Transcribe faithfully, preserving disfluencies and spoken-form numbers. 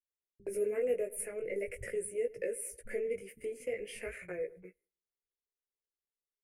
Solange der Zaun elektrisiert ist, können wir die Viecher in Schach halten.